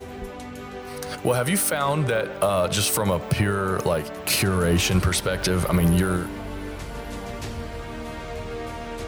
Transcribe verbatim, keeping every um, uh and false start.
Well, have you found that uh, just from a pure like curation perspective, I mean, you're